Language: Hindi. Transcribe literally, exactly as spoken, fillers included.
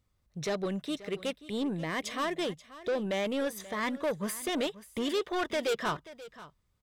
जब उनकी क्रिकेट टीम मैच हार गई तो मैंने उस फैन को गुस्से में टीवी फोड़ते देखा।